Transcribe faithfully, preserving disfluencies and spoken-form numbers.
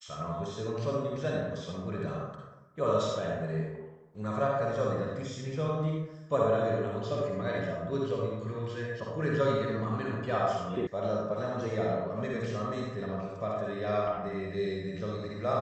cioè, no, queste console new gen costano pure tanto. Io vado a spendere una fracca di soldi, tantissimi soldi, poi per avere una console che magari ha due giochi in croce, so pure giochi che a me non piacciono. Parla, parliamo di Halo, a me personalmente la maggior parte degli, dei, dei, dei giochi tripla A